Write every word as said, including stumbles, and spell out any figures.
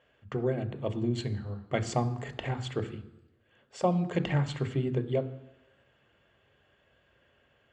dread of losing her by some catastrophe, some catastrophe that, yep,